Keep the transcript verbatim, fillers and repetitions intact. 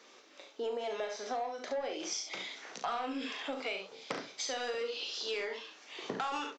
You made a mess with all the toys. Um, okay, so here, um,